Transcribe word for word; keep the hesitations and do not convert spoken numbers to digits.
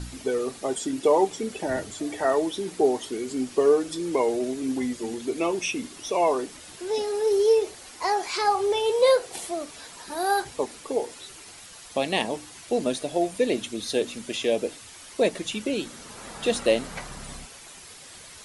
There, I've seen dogs and cats and cows and horses and birds and moles and weasels, but no sheep. Sorry. Will you uh, help me look for her? Of course. By now, almost the whole village was searching for Sherbet. Where could she be? Just then,